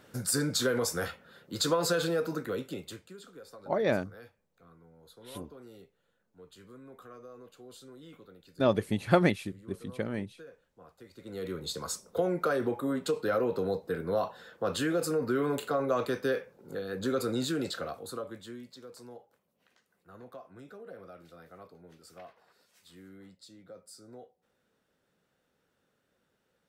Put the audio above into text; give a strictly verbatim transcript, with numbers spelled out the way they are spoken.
全然違いますね。一番最初にやった時は一気にじゅっキロ近く痩せたんじゃないですかね。あのその後にもう自分の体の調子のいいことに気づいて、Não, definitivamente, definitivamente. まあ定期的にやるようにしてます。今回僕ちょっとやろうと思ってるのは、まあじゅうがつの土曜の期間が明けて、えー、じゅうがつにじゅうにちからおそらくじゅういちがつのなのか、むいかぐらいまであるんじゃないかなと思うんですが、じゅういちがつの